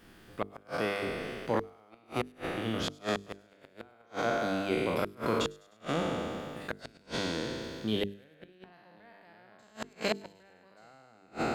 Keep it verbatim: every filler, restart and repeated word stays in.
eh, por la y los y eh, ni le